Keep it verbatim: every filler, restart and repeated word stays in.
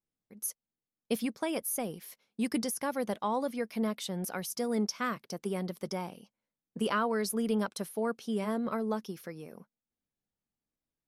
If you play it safe, you could discover that all of your connections are still intact at the end of the day. The hours leading up to four p m are lucky for you.